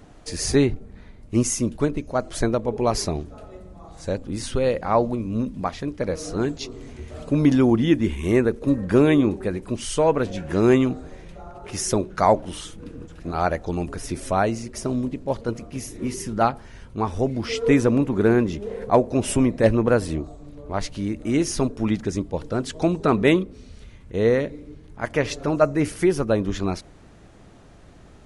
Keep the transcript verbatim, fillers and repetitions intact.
C em cinquenta e quatro por cento da população, certo? Isso é algo bastante interessante, com melhoria de renda, com ganho, quer dizer, com sobras de ganho, que são cálculos que na área econômica se faz e que são muito importantes, que isso dá uma robustez muito grande ao consumo interno no Brasil. Eu acho que essas são políticas importantes, como também é a questão da defesa da indústria nacional.